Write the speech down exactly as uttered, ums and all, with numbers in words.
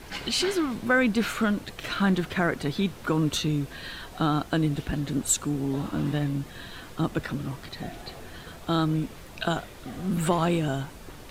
She's a very different kind of character. He'd gone to uh, an independent school and then uh, become an architect. Um, uh, via